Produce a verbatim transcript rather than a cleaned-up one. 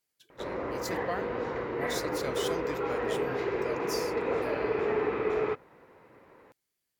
niet zichtbaar, maar zit zelfs zo dicht bij de zon dat uh,